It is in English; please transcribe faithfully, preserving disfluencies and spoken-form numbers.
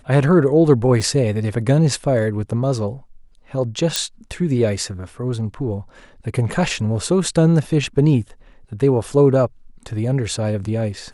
I had heard older boys say that if a gun is fired with the muzzle held just through the ice of a frozen pool, the concussion will so stun the fish beneath that they will float up to the underside of the ice.